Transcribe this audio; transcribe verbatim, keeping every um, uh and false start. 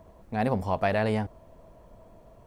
งานที่ผมขอไปได้หรือยัง